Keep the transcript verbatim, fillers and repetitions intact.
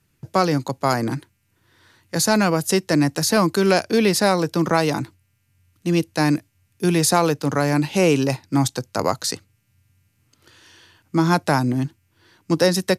paljonko painan. Ja sanoivat sitten, että se on kyllä yli sallitun rajan, nimittäin yli sallitun rajan heille nostettavaksi. Mä hätäännyin, mutta en sitten